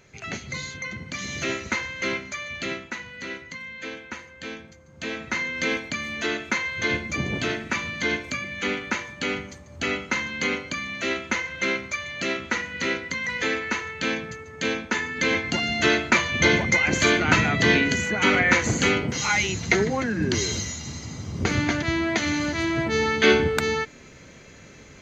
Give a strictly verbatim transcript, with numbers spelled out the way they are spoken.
Idol.